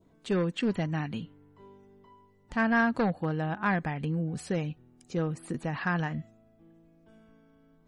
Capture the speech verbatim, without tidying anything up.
就住在那里。塔拉共活了二百零五岁，就死在哈兰。